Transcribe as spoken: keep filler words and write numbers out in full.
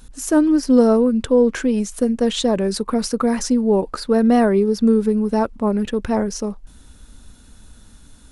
The sun was low and tall trees sent their shadows across the grassy walks where Mary was moving without bonnet or parasol.